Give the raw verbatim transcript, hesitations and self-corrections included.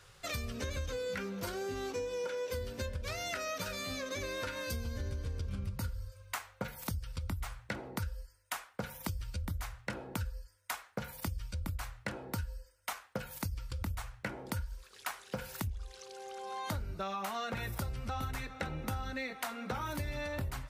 ತಂದಾನೆ ತಂದಾನೆ ತಂದಾನೆ ತಂದಾನೆ